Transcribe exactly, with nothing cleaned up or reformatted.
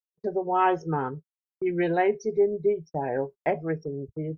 To the wise man, he related in detail everything he had